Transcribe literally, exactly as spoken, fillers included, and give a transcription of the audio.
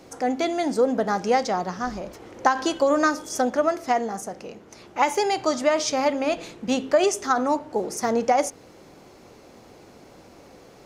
Containment zone बना दिया जा रहा है ताकि कोरोना संक्रमण फैल ना सके। ऐसे में कोचबिहार शहर में भी कई स्थानों को सैनिटाइज